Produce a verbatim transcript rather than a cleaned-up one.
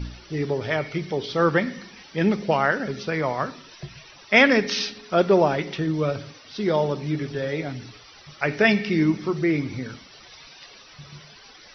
be able to have people serving in the choir as they are. And it's a delight to uh, see all of you today, and I thank you for being here.